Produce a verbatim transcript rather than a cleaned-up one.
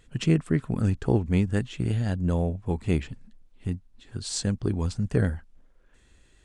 But she had frequently told me that she had no vocation. It just simply wasn't there.